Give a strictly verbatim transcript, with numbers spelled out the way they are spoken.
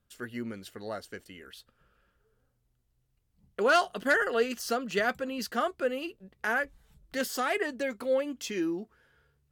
for humans for the last fifty years. Well, apparently some Japanese company uh, decided they're going to